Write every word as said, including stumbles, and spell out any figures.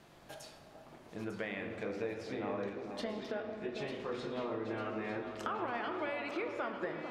in the band because they, you know, they changed up. They change personnel every now and then. All right, I'm ready to hear something.